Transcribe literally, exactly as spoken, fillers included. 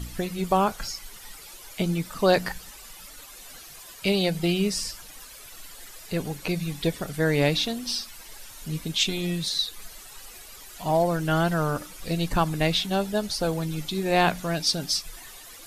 preview box and you click any of these, it will give you different variations. You can choose all or none or any combination of them. So when you do that, for instance,